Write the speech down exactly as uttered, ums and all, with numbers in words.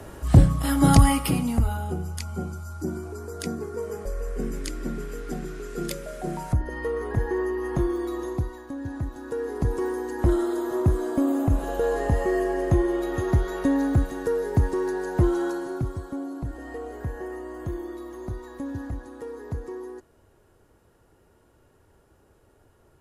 Am I waking you up?